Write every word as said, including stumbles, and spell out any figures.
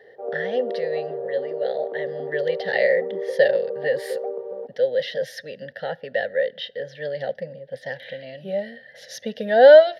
I'm doing really well. I'm really tired, so this delicious sweetened coffee beverage is really helping me this afternoon. Yes. Speaking of